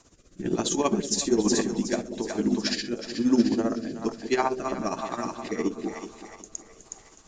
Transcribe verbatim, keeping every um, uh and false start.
Nella sua versione di gatto peluche, Luna è doppiata da Han Kay.